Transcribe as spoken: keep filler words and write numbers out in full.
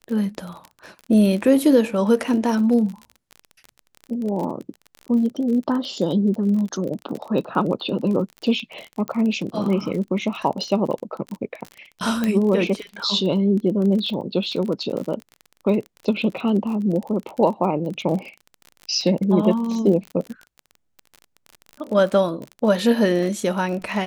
对的，你追剧的时候会看弹幕吗？我不一定，一般悬疑的那种我不会看，我觉得有就是要看是什么类型。哦，如果是好笑的，我可能会看；哦，如果是有知道。悬疑的那种，就是我觉得会就是看弹幕会破坏那种悬疑的气哦，氛。我懂，我是很喜欢看